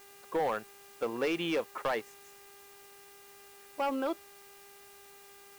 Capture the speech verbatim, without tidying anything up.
scorn the Lady of Christ. While Mil